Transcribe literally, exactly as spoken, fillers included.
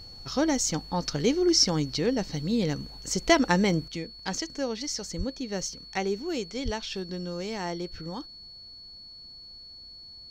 Relation entre l'évolution et Dieu, la famille et l'amour. Ces thèmes amènent Dieu à s'interroger sur ses motivations. Allez-vous aider l'arche de Noé à aller plus loin?